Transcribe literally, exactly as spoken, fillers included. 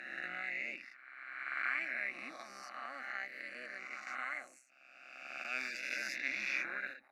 I heard you almost qualified to be the child. I was just short of